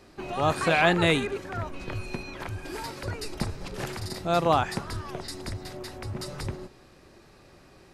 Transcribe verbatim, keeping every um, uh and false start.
وخ عني. وين راح؟